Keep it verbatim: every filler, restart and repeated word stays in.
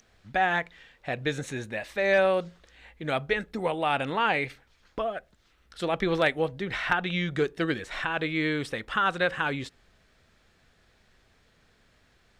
back, had businesses that failed. You know, I've been through a lot in life, but so a lot of people's like, well, dude, how do you get through this? How do you stay positive? How you